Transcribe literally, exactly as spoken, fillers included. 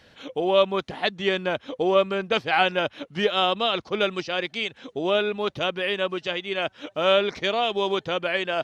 ومتحديا ومندفعا بآمال كل المشاركين والمتابعين مشاهدينا الكرام ومتابعينا